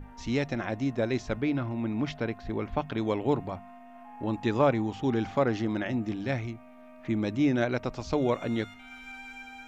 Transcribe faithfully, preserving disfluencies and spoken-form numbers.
سيات عديدة ليس بينهم من مشترك سوى الفقر والغربة وانتظار وصول الفرج من عند الله في مدينة لا تتصور أن